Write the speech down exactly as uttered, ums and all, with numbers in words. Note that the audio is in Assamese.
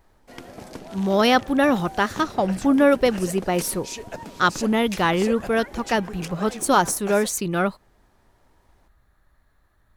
মই আপোনাৰ হতাশা সম্পূৰ্ণৰূপে বুজি পাইছোঁ। আপোনাৰ গাড়ীৰ ওপৰত থকা বীভৎস আঁচোৰৰ চিনৰ